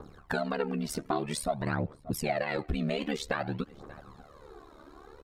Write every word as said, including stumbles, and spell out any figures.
Câmara Municipal de Sobral. O Ceará é o primeiro estado do...